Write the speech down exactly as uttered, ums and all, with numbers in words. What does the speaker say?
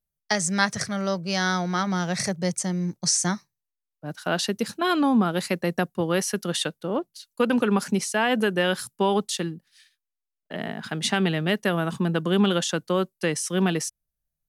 אז מה הטכנולוגיה או מה המערכת בעצם עושה? בהתחלה שתכננו, מערכת הייתה פורסת רשתות, קודם כל מכניסה את זה דרך פורט של חמישה מילימטר, ואנחנו מדברים על רשתות עשרים על עשרים.